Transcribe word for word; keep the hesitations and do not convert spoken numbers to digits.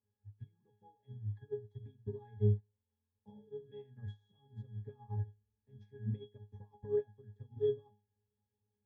beautiful and good to be blighted. All men are sons of God and should make a proper effort to live up